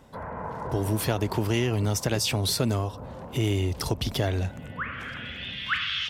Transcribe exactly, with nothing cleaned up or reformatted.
pour vous faire découvrir une installation sonore et tropicale.